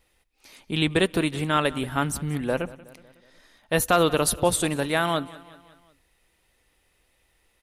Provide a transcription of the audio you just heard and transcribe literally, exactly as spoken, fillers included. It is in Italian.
Il libretto originale di Hans Müller è stato trasposto in italiano